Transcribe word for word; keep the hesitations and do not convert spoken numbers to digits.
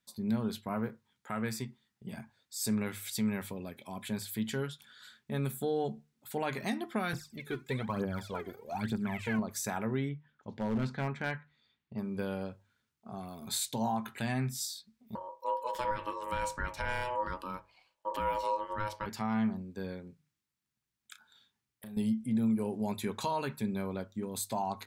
The node is private privacy. Yeah, similar similar for like options features. And for for like enterprise, you could think about it as like I just mentioned, like salary or bonus contract and the uh, stock plans. The Raspberry ten, the the Raspberry time, and the and you don't want your colleague to know like your stock